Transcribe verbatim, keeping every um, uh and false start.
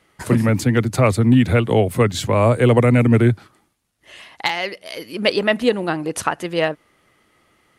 Fordi man tænker, det tager så ni et halvt år, før de svarer. Eller hvordan er det med det? Uh, ja, man bliver nogle gange lidt træt, det vil jeg